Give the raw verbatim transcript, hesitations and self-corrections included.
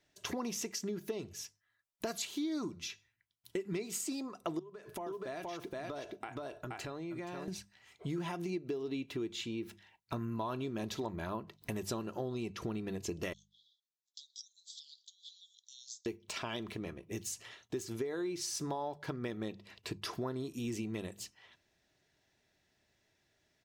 twenty-six new things. That's huge. It may seem a little bit far-fetched, far-fetched but, I, but I'm I, telling you I'm guys, telling you have the ability to achieve a monumental amount, and it's on only twenty minutes a day. The time commitment. It's this very small commitment to twenty easy minutes.